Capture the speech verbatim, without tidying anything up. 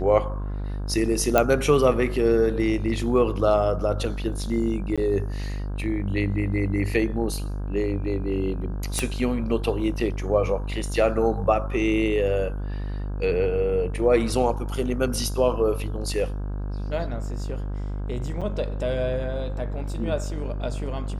vois. C'est le- c'est la même chose avec euh, les, les joueurs de la, de la Champions League, et tu, les, les, les, les famous, les, les, les- les- ceux qui ont une notoriété, tu vois, genre Cristiano, Mbappé, euh, euh, tu vois, ils ont à peu près les mêmes histoires euh, financières. Ouais, non, c'est sûr. Et dis-moi, t'as, t'as- t'as continué à suivre, à suivre un petit peu